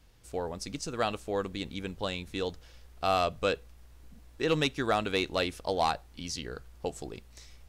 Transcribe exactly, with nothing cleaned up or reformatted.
four. Once it gets to the round of four, it'll be an even playing field, uh, but it'll make your round of eight life a lot easier, hopefully.